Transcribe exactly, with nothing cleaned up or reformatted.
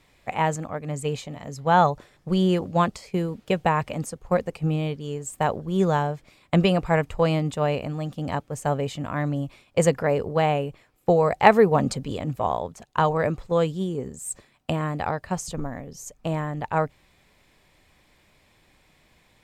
As an organization as well, we want to give back and support the communities that we love, and being a part of Toy and Joy and linking up with Salvation Army is a great way for everyone to be involved, our employees and our customers and our